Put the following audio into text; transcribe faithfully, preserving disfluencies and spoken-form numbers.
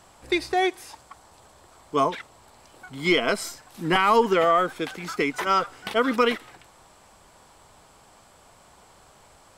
fifty states? Well, yes. Now there are fifty states. Uh, everybody...